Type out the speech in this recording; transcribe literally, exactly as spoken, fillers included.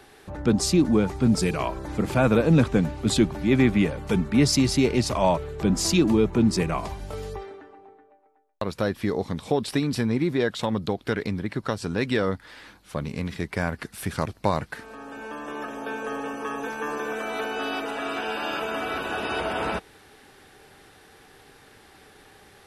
punt co punt za. Vir verdere inligting besoek w w w punt b c c s a punt co punt za. Daar is tyd vir jou oggend godsdiens en hierdie week saam met dokter Enrico Casaleggio van die N G Kerk Figart Park.